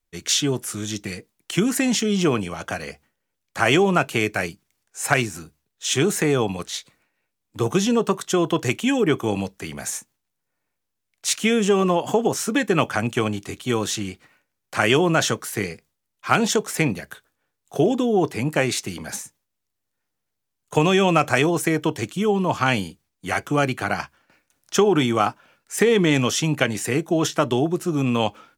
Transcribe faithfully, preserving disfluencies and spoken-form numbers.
歴史を通じてきゅうせんしゅ以上に分かれ、多様な形態、サイズ、習性を持ち、独自の特徴と適応力を持っています。地球上のほぼすべての環境に適応し、多様な食性、繁殖戦略、行動を展開しています。このような多様性と適応の範囲、役割から、鳥類は生命の進化に成功した動物群の